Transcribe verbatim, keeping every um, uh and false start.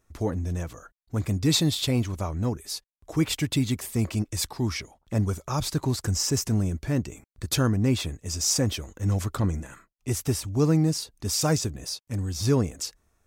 important than ever. When conditions change without notice, quick strategic thinking is crucial. And with obstacles consistently impending, determination is essential in overcoming them. It's this willingness, decisiveness, and resilience